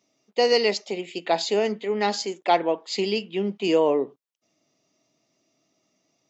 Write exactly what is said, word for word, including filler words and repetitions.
de l'esterificació entre un àcid carboxílic i un tiol.